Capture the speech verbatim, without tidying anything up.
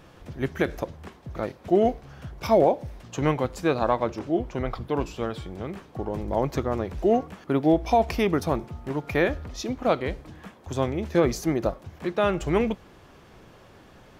리플렉터가 있고 파워, 조명 거치대에 달아가지고 조명 각도를 조절할 수 있는 그런 마운트가 하나 있고, 그리고 파워 케이블 선 이렇게 심플하게 구성이 되어 있습니다. 일단 조명부터